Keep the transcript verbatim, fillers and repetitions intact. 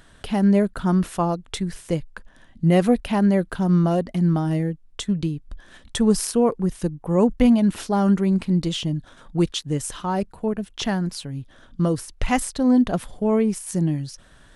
can there come fog too thick, never can there come mud and mire too deep, to assort with the groping and floundering condition which this high court of chancery, most pestilent of hoary sinners,